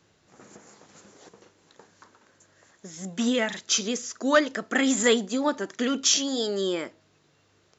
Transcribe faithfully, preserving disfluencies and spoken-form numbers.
сбер через сколько произойдет отключение